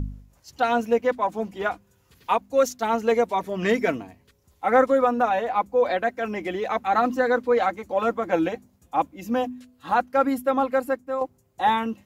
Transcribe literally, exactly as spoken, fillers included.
Stance लेके perform किया। आपको स्टांस लेके परफॉर्म नहीं करना है। अगर कोई बंदा आए आपको अटैक करने के लिए, आप आराम से अगर कोई आके कॉलर पकड़ ले, आप इसमें हाथ का भी इस्तेमाल कर सकते हो एंड